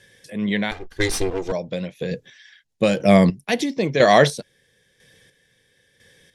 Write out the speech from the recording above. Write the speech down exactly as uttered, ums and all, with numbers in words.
and you're not increasing overall benefit. But um, I do think there are some